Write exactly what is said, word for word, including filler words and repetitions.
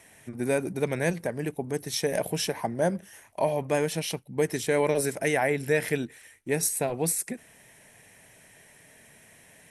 ده ده, ده, ده منال تعمل لي كوبايه الشاي، اخش الحمام، اقعد بقى يا باشا اشرب كوبايه الشاي وارازي في اي عيل داخل. يسا بص كده.